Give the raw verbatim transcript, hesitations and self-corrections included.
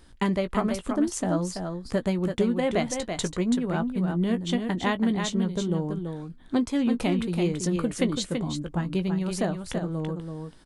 And they promised for themselves that they would do their best to bring you up in the nurture and admonition of the Lord, until you came to years and could finish the bond by giving yourself to the Lord.